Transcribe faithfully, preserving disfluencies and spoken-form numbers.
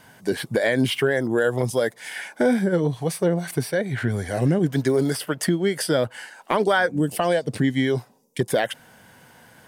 The, the end strand where everyone's like, eh, what's there left to say, really? I don't know. We've been doing this for two weeks. So I'm glad we're finally at the preview. Get to actually